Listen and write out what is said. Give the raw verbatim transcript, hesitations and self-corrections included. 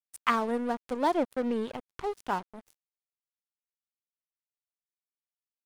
Alan left a letter for me at the post office."